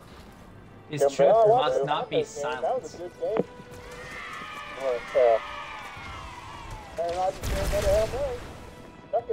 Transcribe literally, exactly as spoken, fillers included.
His truth must not be silenced. That was a good game. But, uh, and I just didn't get a help.